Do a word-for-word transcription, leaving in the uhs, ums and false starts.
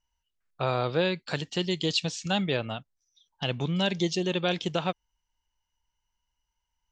Aa, ve kaliteli geçmesinden bir yana hani bunlar geceleri belki daha